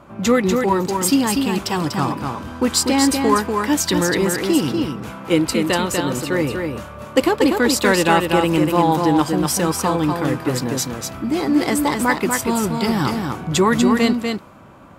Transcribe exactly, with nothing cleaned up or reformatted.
Jordan, Jordan formed C I K Telecom, which stands, which stands for Customer, Customer is King, King in two thousand three. The company, the company first started, started off getting involved, involved in the wholesale calling card business. business. Then, as that, as market, that market slowed, slowed down, down Jordan, Jordan invented